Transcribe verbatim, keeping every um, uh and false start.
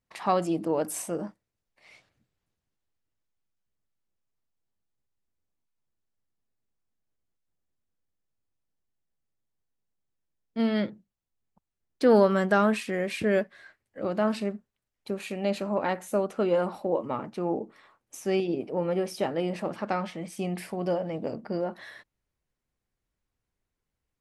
超级多次。嗯，就我们当时是，我当时就是那时候 X O 特别的火嘛，就所以我们就选了一首他当时新出的那个歌。